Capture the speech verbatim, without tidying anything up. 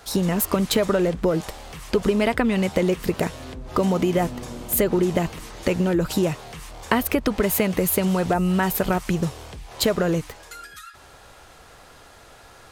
Imaginas con Chevrolet Bolt, tu primera camioneta eléctrica. Comodidad, seguridad, tecnología. Haz que tu presente se mueva más rápido. Chevrolet.